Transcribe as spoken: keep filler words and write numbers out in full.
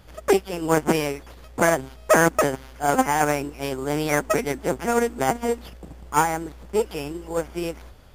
speaking with the express purpose of having a linear predictive coded message, I am speaking with the